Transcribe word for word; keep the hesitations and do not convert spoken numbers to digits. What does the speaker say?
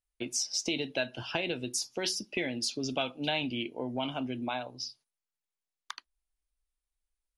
stated that the height of its first appearance was about ninety or one hundred miles.